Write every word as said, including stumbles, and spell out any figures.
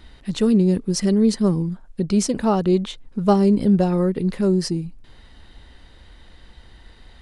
Adjoining it was Henry's home, a decent cottage, vine-embowered and cozy.